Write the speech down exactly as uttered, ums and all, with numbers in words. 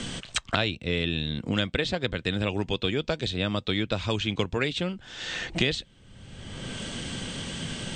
Hay el, una empresa que pertenece al grupo Toyota que se llama Toyota Housing Corporation, que es